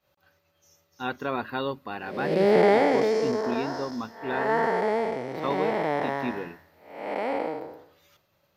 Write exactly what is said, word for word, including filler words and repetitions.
Ha trabajado para varios equipos, incluyendo McLaren, Sauber y Tyrrell.